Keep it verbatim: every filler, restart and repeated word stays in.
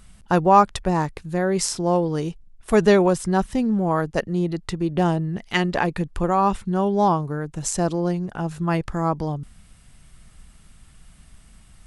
I walked back very slowly, for there was nothing more that needed to be done, and I could put off no longer the settling of my problem.